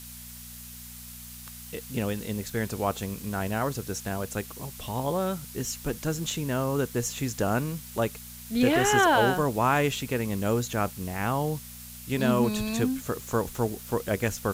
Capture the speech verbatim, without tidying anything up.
it, you know, in, in the experience of watching nine hours of this now, it's like, oh, Paula is, but doesn't she know that this she's done? Like, yeah. that this is over? Why is she getting a nose job now? You know, mm-hmm. to, to for, for, for, for, I guess, for